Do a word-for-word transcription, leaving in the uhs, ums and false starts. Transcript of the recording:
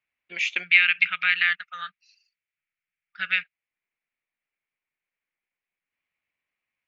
Görmüştüm bir ara bir haberlerde falan. Tabii.